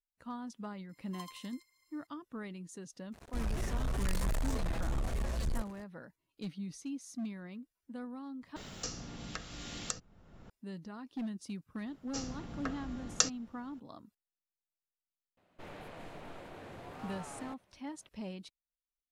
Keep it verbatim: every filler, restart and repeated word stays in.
caused by your connection, your operating system, or the software you're booting from. However, if you see smearing, the wrong color, the documents you print will likely have the same problem. The self-test page